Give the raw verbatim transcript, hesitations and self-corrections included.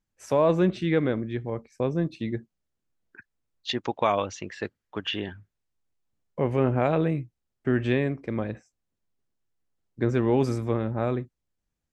Só as antigas mesmo, de rock, só as antigas. Tipo qual, assim, que você curtia? O Van Halen, Pearl Jam, que mais? Guns N' Roses, Van Halen.